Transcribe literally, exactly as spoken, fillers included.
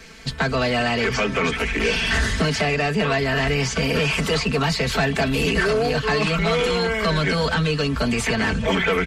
Es Paco Valladares. Que faltan los taquillas. Muchas gracias, Valladares. Eh, tú sí que me haces falta, mi hijo mío. Alguien como tú, como tú, amigo incondicional.